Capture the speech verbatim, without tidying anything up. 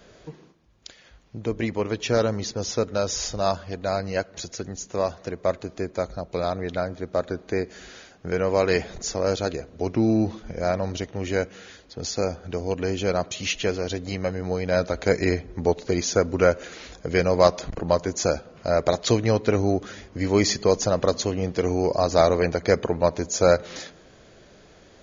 Dobrý podvečer. My jsme se dnes na jednání jak předsednictva tripartity, tak na plenárním jednání tripartity věnovali celé řadě bodů. Já jenom řeknu, že jsme se dohodli, že na příště zařadíme mimo jiné také i bod, který se bude věnovat problematice pracovního trhu, vývoji situace na pracovním trhu a zároveň také problematice